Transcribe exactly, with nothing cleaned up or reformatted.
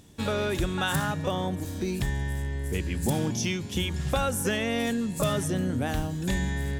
You're my bumblebee. Baby, won't you keep buzzing, buzzing round me?